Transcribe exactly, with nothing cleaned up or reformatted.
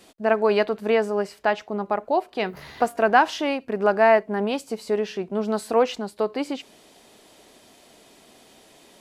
Дорогой, я тут врезалась в тачку на парковке. Пострадавший предлагает на месте все решить. Нужно срочно сто тысяч.